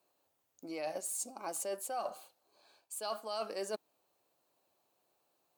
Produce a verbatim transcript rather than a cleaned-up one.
Yes, I said self. Self-love is a